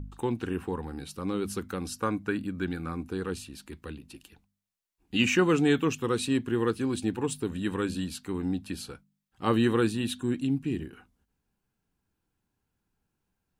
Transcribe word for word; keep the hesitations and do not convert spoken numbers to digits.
контрреформами становится константой и доминантой российской политики. Еще важнее то, что Россия превратилась не просто в евразийского метиса, а в Евразийскую империю.